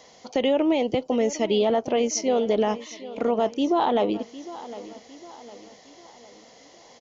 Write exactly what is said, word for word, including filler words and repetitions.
Posteriormente comenzaría la tradición de la rogativa a la Virgen.